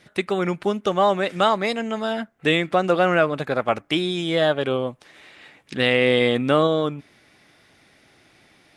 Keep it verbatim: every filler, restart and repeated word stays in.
Estoy como en un punto más o, me- más o menos nomás. De vez en cuando gano una contrapartida, pero eh, no.